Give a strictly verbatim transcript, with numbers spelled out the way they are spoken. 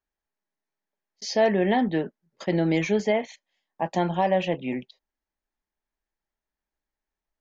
Seul l'un d'eux, prénommé Joseph, atteindra l'âge adulte.